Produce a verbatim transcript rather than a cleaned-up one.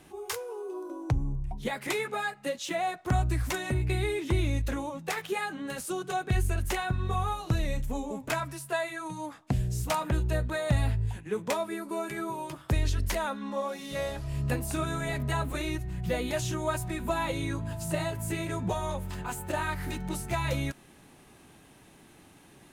Як риба тече проти хвиль і вітру, так я несу тобі серцем молитву. У правді стаю, славлю тебе, любов'ю горю, ти життя моє. Танцюю, як Давид, для Єшуа співаю, в серці любов, а страх відпускаю.